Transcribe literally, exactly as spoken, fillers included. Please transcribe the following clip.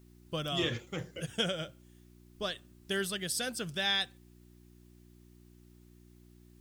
But um, yeah. But there's like a sense of that.